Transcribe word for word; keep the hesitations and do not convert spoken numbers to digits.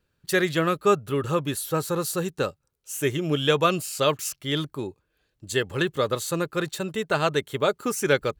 କର୍ମଚାରୀଜଣକ ଦୃଢ଼ ବିଶ୍ୱାସର ସହିତ ସେହି ମୂଲ୍ୟବାନ ସଫ୍ଟ ସ୍କିଲ୍‌କୁ ଯେଭଳି ପ୍ରଦର୍ଶନ କରିଛନ୍ତି ତାହା ଦେଖିବା ଖୁସିର କଥା।